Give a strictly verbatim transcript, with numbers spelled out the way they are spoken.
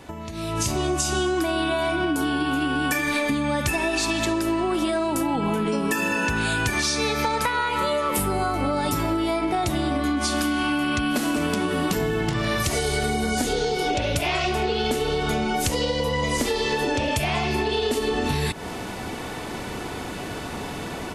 轻轻美人鱼，你我在水中无忧无虑，你是否答应做我永远的邻居？轻轻美人鱼，轻轻美人鱼。